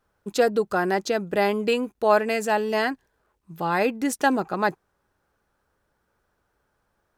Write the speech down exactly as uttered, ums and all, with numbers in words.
तुमच्या दुकानाचें ब्रँडिंग पोरणें जाल्ल्यान वायट दिसता म्हाका मात